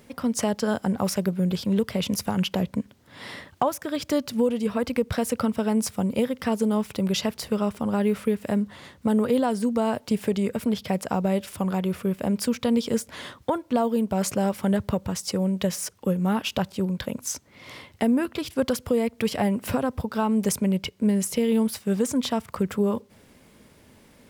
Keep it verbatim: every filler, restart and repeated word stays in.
Konzerte an außergewöhnlichen Locations veranstalten. Ausgerichtet wurde die heutige Pressekonferenz von Erik Kasanow, dem Geschäftsführer von Radio Free F M, Manuela Suber, die für die Öffentlichkeitsarbeit von Radio Free F M zuständig ist, und Laurin Basler von der Pop-Bastion des Ulmer Stadtjugendrings. Ermöglicht wird das Projekt durch ein Förderprogramm des Ministeriums für Wissenschaft, Kultur